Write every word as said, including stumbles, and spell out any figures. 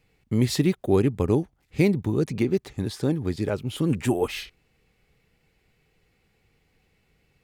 مصری کورِ بڑوو ہیٚنٛدۍ بٲتھ گیٚوتھ ہنٛدوستٲنۍ وزیر اعظم سنٛد جوش۔